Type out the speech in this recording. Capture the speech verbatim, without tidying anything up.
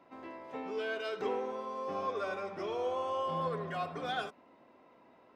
Let her go, let her go, and God bless.